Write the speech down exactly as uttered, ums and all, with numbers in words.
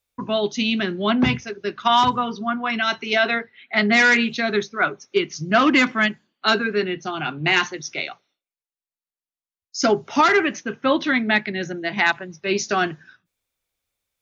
Super Bowl team, and one makes a, the call goes one way, not the other, and they're at each other's throats. It's no different other than it's on a massive scale. So part of it's the filtering mechanism that happens based on